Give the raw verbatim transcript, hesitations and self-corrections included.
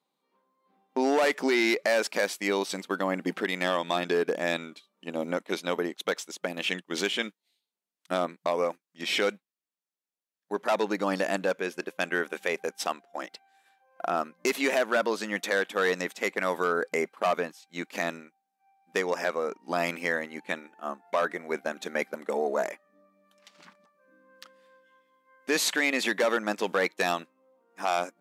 likely as Castile, since we're going to be pretty narrow-minded and, you know, because no, nobody expects the Spanish Inquisition, um, although you should, we're probably going to end up as the defender of the faith at some point. Um, if you have rebels in your territory and they've taken over a province, you can, they will have a line here and you can um, bargain with them to make them go away. This screen is your governmental breakdown. Uh,